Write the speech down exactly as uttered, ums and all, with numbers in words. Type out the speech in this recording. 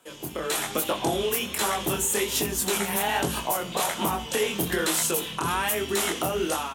But the only conversations we have are about my figure, so I realize